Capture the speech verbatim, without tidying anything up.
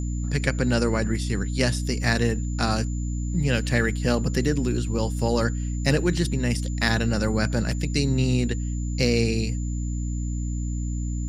pick up another wide receiver. Yes, they added, uh, you know, Tyreek Hill, but they did lose Will Fuller, and it would just be nice to add another weapon. I think they need a